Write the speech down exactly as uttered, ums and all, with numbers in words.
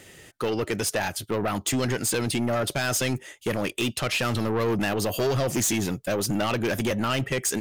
Go look at the stats. Go around two hundred seventeen yards passing. He had only eight touchdowns on the road, and that was a whole healthy season. That was not a good. I think he had nine picks and